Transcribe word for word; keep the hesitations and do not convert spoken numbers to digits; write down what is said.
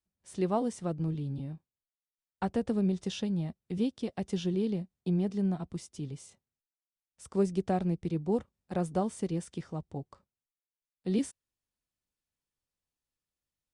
сливалось в одну линию. От этого мельтешения веки отяжелели и медленно опустились. Сквозь гитарный перебор раздался резкий хлопок. Лис